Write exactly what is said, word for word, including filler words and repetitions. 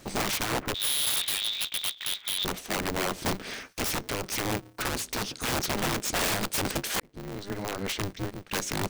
vorgeworfen, die Situation künstlich auszunutzen, zum Fake News, wie man bestimmt Presse